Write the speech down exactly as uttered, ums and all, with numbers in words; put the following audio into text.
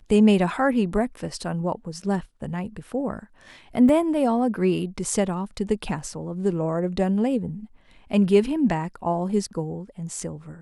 They made a hearty breakfast on what was left the night before, and then they all agreed to set off to the castle of the Lord of Dunlavin, and give him back all his gold and silver.